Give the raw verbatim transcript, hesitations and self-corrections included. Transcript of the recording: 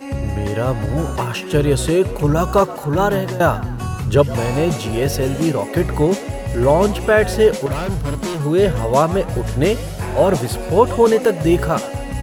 मेरा मुंह आश्चर्य से खुला का खुला रह गया जब मैंने G S L V rocket को लॉन्च पैड से उड़ान भरते हुए हवा में उठने और विस्फोट होने तक देखा।